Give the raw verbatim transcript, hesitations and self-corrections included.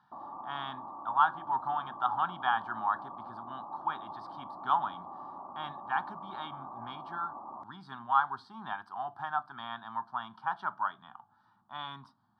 And a lot of people are calling it the honey badger market because it won't quit. It just keeps going. And that could be a major reason why we're seeing that. It's all pent-up demand, and we're playing catch-up right now. And